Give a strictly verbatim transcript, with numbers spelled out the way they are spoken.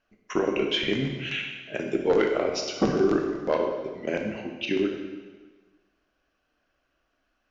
prodded him, and the boy asked her about the man who cured